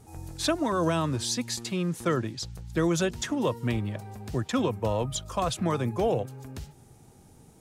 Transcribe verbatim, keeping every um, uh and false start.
Somewhere around the sixteen thirties, there was a tulip mania, where tulip bulbs cost more than gold.